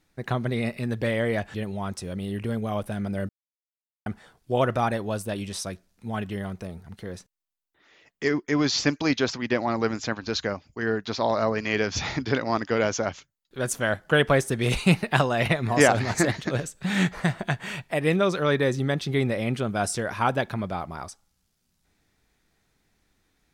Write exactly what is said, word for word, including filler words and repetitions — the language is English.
the company in the Bay Area, you didn't want to? I mean, you're doing well with them and they're, what about it was that you just like wanted to do your own thing? I'm curious. It it was simply just that we didn't want to live in San Francisco. We were just all L A natives and didn't want to go to S F. That's fair. Great place to be. L A. I'm also yeah. in Los Angeles. And in those early days, you mentioned getting the angel investor. How'd that come about, Miles?